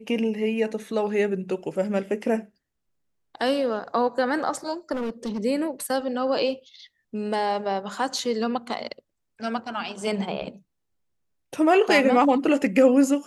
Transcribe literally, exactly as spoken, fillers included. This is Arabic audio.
اللي هي طفلة وهي بنتكم، فاهمة الفكرة؟ ايوه، هو كمان اصلا كانوا مضطهدينه بسبب ان هو ايه، ما ما ما خدش اللي هما ك... اللي هما كانوا عايزينها يعني. طب مالكم يا فاهمه. جماعة، هو انتوا اللي هتتجوزوا؟